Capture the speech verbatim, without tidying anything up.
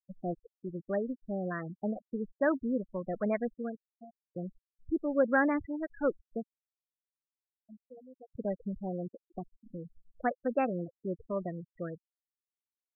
because she was Lady Caroline, and that she was so beautiful that whenever she went to Paxton, people would run after her coach just and she only looked at her companions expectantly, quite forgetting that she had told them the story.